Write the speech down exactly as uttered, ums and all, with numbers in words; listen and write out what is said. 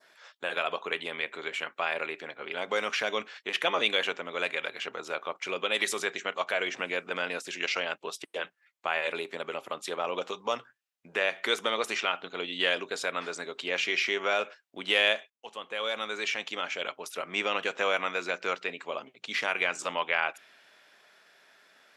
legalább akkor egy ilyen mérkőzésen pályára lépjenek a világbajnokságon, és Camavinga esete meg a legérdekesebb ezzel kapcsolatban. Egyrészt azért is, mert akár ő is megérdemelni azt is, hogy a saját posztján pályára lépjen ebben a francia válogatottban, de közben meg azt is látnunk el, hogy ugye Lucas Hernándeznek a kiesésével, ugye ott van Theo Hernández és senki más erre a posztra. Mi van, hogyha Theo Hernándezzel történik valami? Kisárgázza magát,